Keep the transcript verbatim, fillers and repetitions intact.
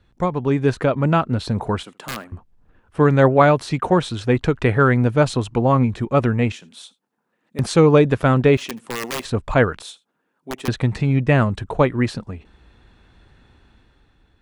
Probably this got monotonous in course of time, for in their wild sea courses they took to harrying the vessels belonging to other nations, and so laid the foundation for a race of pirates, which has continued down to quite recently.